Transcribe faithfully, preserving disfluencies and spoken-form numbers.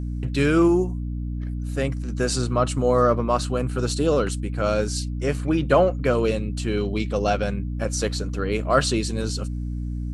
do think that this is much more of a must-win for the Steelers, because if we don't go into week eleven at six and three, our season is